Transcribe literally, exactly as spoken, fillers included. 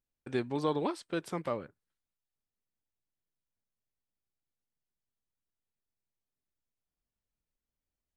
Des bons endroits, ça peut être sympa, ouais.